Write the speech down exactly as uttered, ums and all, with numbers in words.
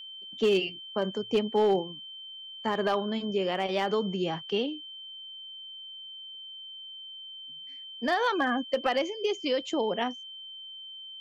¿Qué, cuánto tiempo tarda uno en llegar allá? ¿Dos días? ¿Qué? Nada más, ¿te parecen dieciocho horas?